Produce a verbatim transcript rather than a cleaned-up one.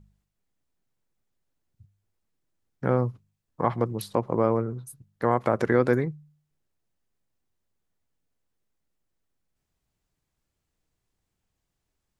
اه، واحمد مصطفى بقى والجماعة بتاعت الرياضة دي.